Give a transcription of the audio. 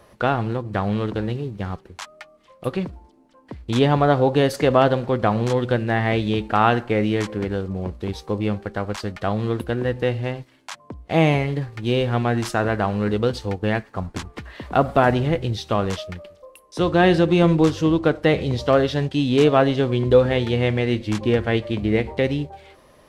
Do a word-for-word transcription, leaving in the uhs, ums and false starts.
का हम लोग डाउनलोड कर लेंगे यहाँ पे। ओके, ये हमारा हो गया। इसके बाद हमको डाउनलोड करना है ये कार कैरियर ट्रेलर मोड, तो इसको भी हम फटाफट से डाउनलोड कर लेते हैं। एंड ये हमारी सारा डाउनलोडेबल्स हो गया कंप्लीट। अब बारी है इंस्टॉलेशन की। सो so गाइज अभी हम बोल शुरू करते हैं इंस्टॉलेशन की। ये वाली जो विंडो है ये है मेरी जी टी ए फाइव की डायरेक्टरी।